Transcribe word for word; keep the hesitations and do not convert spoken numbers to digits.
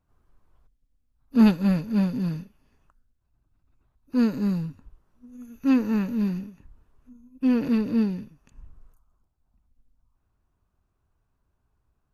うんうんうんうん。うんうん。うんうんうん。うんうんうん。